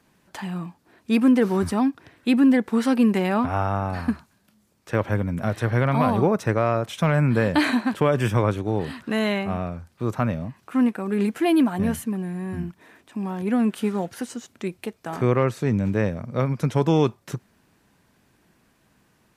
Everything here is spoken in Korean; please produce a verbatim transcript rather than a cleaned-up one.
같아요. 이분들 뭐죠? 이분들 보석인데요. 아, 제가 발견했네. 아, 제가 발견한 건 어. 아니고 제가 추천을 했는데 좋아해 주셔가지고 네. 아, 뿌듯하네요. 그러니까 우리 리플레이님 아니었으면은 네. 음. 정말 이런 기회가 없었을 수도 있겠다. 그럴 수 있는데 아무튼 저도 듣